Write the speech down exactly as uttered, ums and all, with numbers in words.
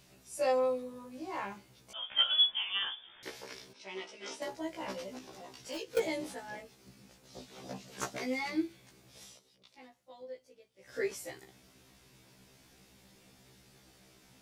So, yeah. Try not to mess up like I did. Tape the inside. And then kind of fold it to get the crease in it.